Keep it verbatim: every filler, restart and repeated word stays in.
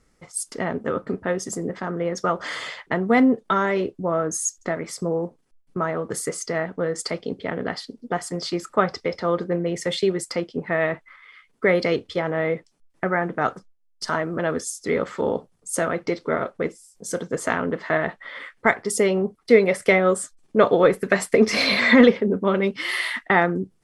Um, there were composers in the family as well. And when I was very small, my older sister was taking piano lesson, lessons. She's quite a bit older than me, so she was taking her grade eight piano around about the time when I was three or four. So I did grow up with sort of the sound of her practicing, doing her scales, not always the best thing to hear early in the morning. Um,